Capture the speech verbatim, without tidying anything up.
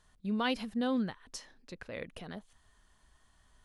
You might have known that, declared Kenneth.